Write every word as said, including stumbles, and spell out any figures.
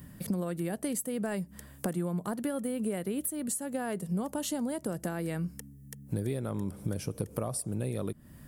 tehnoloģiju attīstībai, par jomu atbildīgie rīcību sagaida no pašiem lietotājiem. Nevienam mēs šo te prasmi neielikt.